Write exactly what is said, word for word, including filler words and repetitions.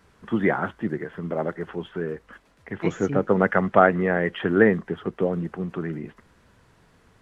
entusiasti, perché sembrava che fosse, che fosse eh sì. stata una campagna eccellente sotto ogni punto di vista.